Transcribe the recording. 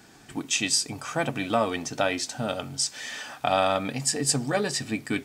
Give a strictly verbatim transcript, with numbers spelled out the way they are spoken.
which is incredibly low in today's terms. Um, it's, it's a relatively good